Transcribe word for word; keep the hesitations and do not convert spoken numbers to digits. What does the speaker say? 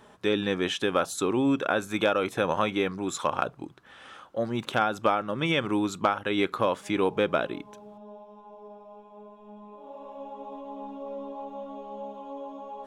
دلنوشته و سرود از دیگر آیتم‌های امروز خواهد بود. امید که از برنامه امروز بهره کافی رو ببرید.